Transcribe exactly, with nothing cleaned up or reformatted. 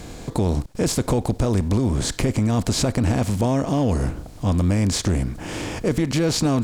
It's the Kokopelli Blues kicking off the second half of our hour on the mainstream. If you're just now